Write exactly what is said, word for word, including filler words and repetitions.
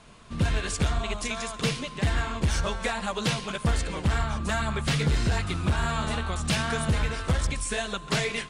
None of the scum nigga teachers put me down. Oh God, how I love when it first come around. Now I'm flicking it black and mild, head across town, cause nigga the first get celebrated.